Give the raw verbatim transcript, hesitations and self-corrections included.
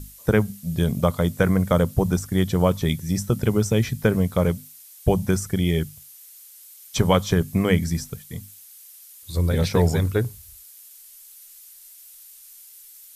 trebuie, dacă ai termeni care pot descrie ceva ce există, trebuie să ai și termeni care pot descrie ceva ce nu există, știi? Să-mi dai niște exemple?